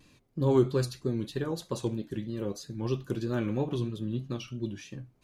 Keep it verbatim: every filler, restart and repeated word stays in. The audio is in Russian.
Новый пластиковый материал, способный к регенерации, может кардинальным образом изменить наше будущее.